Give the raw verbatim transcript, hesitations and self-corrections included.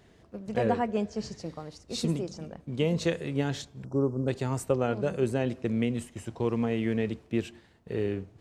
Bir de evet. daha genç yaş için konuştuk. İkisi Şimdi, için de. Genç yaş grubundaki hastalarda Hı. özellikle menisküsü korumaya yönelik bir e,